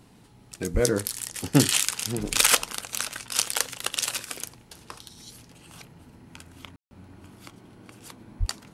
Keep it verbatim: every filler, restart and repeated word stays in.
They better.